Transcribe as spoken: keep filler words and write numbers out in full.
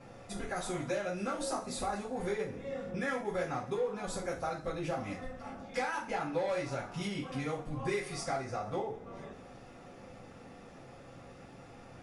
As explicações dela não satisfazem o governo, nem o governador, nem o secretário de planejamento. Cabe a nós aqui, que é o poder fiscalizador,